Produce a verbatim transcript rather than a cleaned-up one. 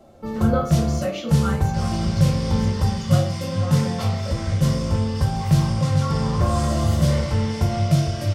Lots of social science stuff as well as the environmental footprint.